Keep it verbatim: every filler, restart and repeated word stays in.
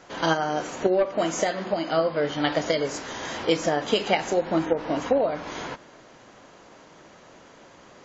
uh, four point seven point oh version, like I said, it's, it's uh, KitKat four point four point four.